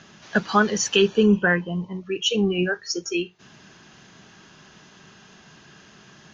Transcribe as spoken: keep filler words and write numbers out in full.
Upon escaping Bergen and reaching New York City.